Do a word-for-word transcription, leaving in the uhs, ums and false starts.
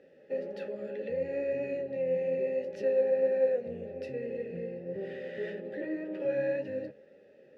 Étoile l'éternité, plus près de